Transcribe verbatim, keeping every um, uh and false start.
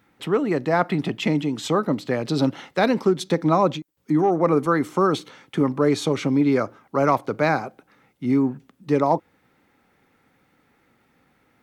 It's really adapting to changing circumstances, and that includes technology. You were one of the very first to embrace social media right off the bat. You did all